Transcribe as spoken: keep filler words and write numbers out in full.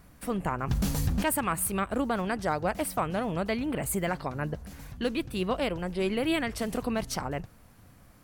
Fontana. Casa Massima, rubano una Jaguar e sfondano uno degli ingressi della Conad. L'obiettivo era una gioielleria nel centro commerciale.